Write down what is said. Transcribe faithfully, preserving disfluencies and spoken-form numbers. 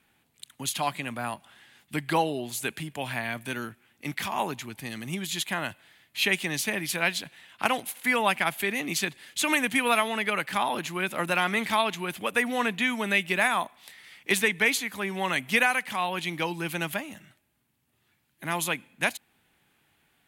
was talking about the goals that people have that are in college with him. And he was just kind of shaking his head. He said, I just, I don't feel like I fit in. He said, so many of the people that I want to go to college with or that I'm in college with, what they want to do when they get out is they basically want to get out of college and go live in a van. And I was like, that's